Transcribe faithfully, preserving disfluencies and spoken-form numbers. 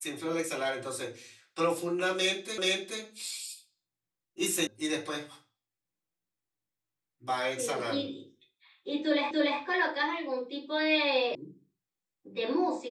sin freno al exhalar. Entonces, profundamente, mente, y, se, y después va exhalando. ¿Y, y tú, les, tú les colocas algún tipo de, de música?